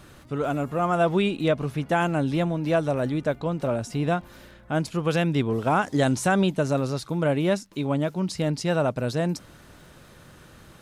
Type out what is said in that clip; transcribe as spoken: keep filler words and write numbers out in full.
En el programa d'avui, i aprofitant el Dia Mundial de la Lluita contra la Sida, ens proposem divulgar, llançar mites a les escombraries i guanyar consciència de la presència